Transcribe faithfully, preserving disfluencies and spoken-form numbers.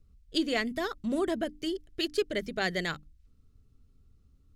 ఇది అంతా మూఢభక్తి, పిచ్చి ప్రతిపాదన.